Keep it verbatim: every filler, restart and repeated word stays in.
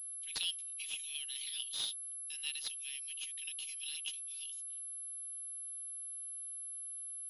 For example, if you own a house, then that is a way in which you can accumulate your wealth.